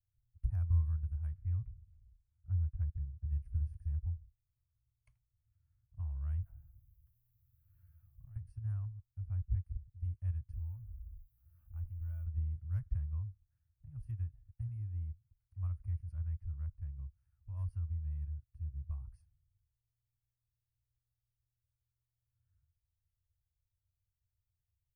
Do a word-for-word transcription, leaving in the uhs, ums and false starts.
tab over into the height field. I'm going to type in an inch for this example. All right. All right, so now if I pick the edit tool, I can grab the rectangle, and you'll see that any of the modifications I make to the rectangle will also be made to the box.